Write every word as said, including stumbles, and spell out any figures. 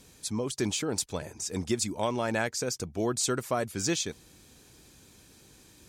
most insurance plans and gives you online access to board-certified physicians.